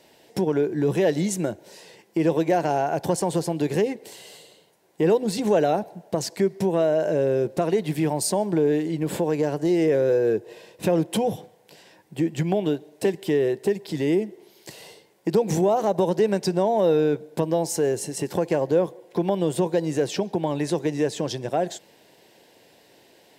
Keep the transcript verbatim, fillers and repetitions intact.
pour le, le réalisme et le regard à, à trois cent soixante degrés. Et alors nous y voilà, parce que pour euh, parler du vivre ensemble, il nous faut regarder, euh, faire le tour du, du monde tel qu'il, tel qu'il est, et donc voir, aborder maintenant, euh, pendant ces, ces, ces trois quarts d'heure, comment nos organisations, comment les organisations en général,